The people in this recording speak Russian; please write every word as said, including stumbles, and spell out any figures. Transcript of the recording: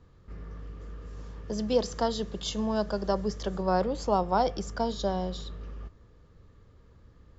сбер скажи почему я когда быстро говорю слова искажаешь